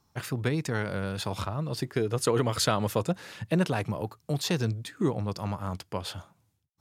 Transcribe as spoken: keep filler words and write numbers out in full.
erg veel beter uh, zal gaan, als ik uh, dat zo mag samenvatten. En het lijkt me ook ontzettend duur om dat allemaal aan te passen.